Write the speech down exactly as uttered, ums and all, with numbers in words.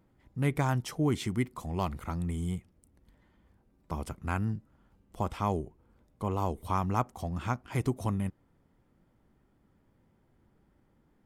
ในการช่วยชีวิตของหล่อนครั้งนี้ต่อจากนั้นพ่อเฒ่าก็เล่าความลับของฮักให้ทุกคนใน